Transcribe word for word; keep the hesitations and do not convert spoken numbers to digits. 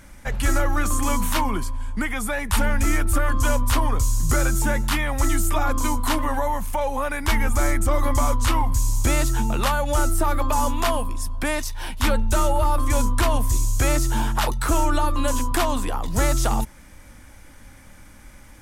And her wrist look foolish. Niggas ain't turned here, turned up tuna. Better check in when you slide through Cuban. Roll four hundred niggas, I ain't talking about you. Bitch, a lawyer wanna talk about movies. Bitch, you a throw off, you a goofy. Bitch, I would cool off in a jacuzzi. I'm rich off.